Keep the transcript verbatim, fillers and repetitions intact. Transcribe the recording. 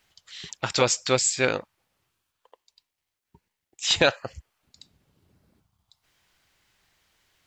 Ach, du hast, du hast ja, ja,